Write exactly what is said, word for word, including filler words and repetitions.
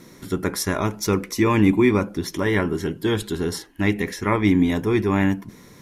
Kasutatakse adsorptsioonikuivatust laialdaselt tööstuses, näiteks ravimi- ja toiduainete